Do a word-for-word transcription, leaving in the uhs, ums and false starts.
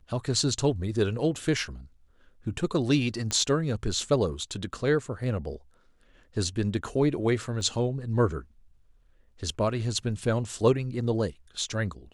Alcestis has told me that an old fisherman, who took a lead in stirring up his fellows to declare for Hannibal, has been decoyed away from his home and murdered. His body has been found floating in the lake, strangled.